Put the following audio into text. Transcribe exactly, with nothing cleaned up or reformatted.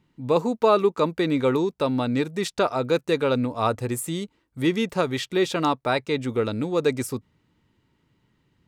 ಬಹುಪಾಲು ಕಂಪನಿಗಳು ತಮ್ಮ ನಿರ್ದಿಷ್ಟ ಅಗತ್ಯಗಳನ್ನು ಆಧರಿಸಿ ವಿವಿಧ ವಿಶ್ಲೇಷಣಾ ಪ್ಯಾಕೇಜುಗಳನ್ನು ಒದಗಿಸುತ್ತವೆ.